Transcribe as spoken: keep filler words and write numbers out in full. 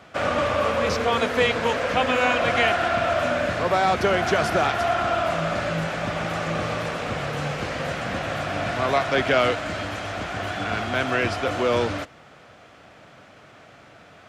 This kind of thing will come around again. Well, they are doing just that. Well, up they go. And memories that will